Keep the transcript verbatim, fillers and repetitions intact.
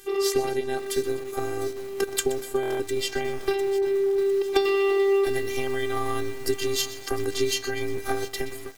sliding up to the uh, the twelfth fret D string, and then hammering on the G from the G string uh, tenth fret.